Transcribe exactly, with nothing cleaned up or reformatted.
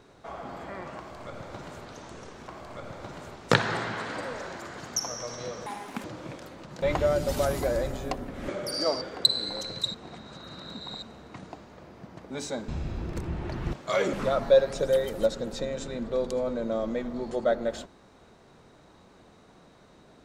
Thank God nobody got injured. Yo. Listen. I got better today. Let's continuously build on, and uh, maybe we'll go back next week.